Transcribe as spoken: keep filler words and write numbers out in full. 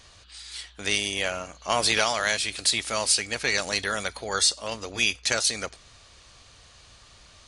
The uh, Aussie dollar, as you can see, fell significantly during the course of the week, testing the